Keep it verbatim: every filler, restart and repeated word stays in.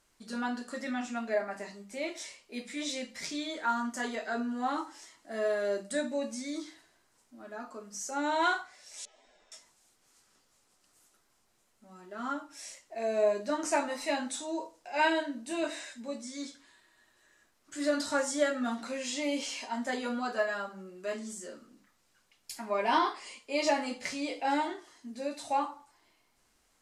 il demande de coder manches longues à la maternité. Et puis j'ai pris en taille un mois euh, deux bodys, voilà comme ça. Voilà, euh, donc ça me fait en tout un, deux bodys plus un troisième que j'ai en taille un mois dans la valise. Voilà, et j'en ai pris un, deux, trois,